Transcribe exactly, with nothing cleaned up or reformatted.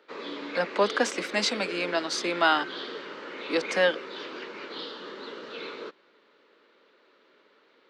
לפודקאסט לפני שמגיעים לנושאים היותר